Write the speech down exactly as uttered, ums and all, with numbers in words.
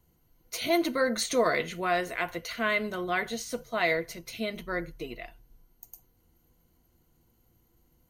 Tandberg Storage was, at the time, the largest supplier to Tandberg Data.